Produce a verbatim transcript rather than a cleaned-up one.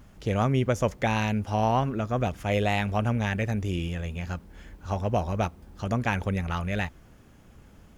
เขียนว่ามีประสบการณ์พร้อมแล้วก็แบบไฟแรงพร้อมทำงานได้ทันทีอะไรเงี้ยครับเขาเขาบอกว่าแบบเขาต้องการคนอย่างเราเนี่ยแหละ